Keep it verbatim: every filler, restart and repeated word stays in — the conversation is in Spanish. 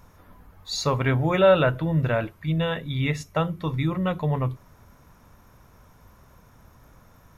Sobrevuela la tundra alpina y es tanto diurna como nocturna.